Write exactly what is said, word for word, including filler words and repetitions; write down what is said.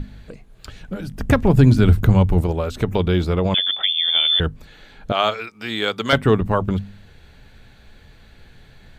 A couple of things that have come up over the last couple of days that I want to hear. Uh, the uh, the Metro Department